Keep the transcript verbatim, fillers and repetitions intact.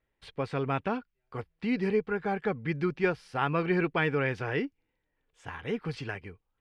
पसलमा त कति धेरै प्रकारका विद्युतीय सामग्रीहरू पाइँदो रहेछ है। साह्रै खुसी लाग्यो।